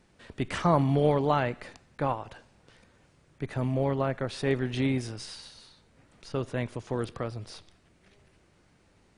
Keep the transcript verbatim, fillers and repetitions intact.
become more like God, become more like our Savior Jesus. So thankful for His presence.